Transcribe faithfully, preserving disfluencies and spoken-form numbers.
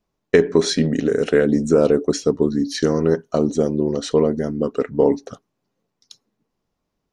È possibile realizzare questa posizione alzando una sola gamba per volta.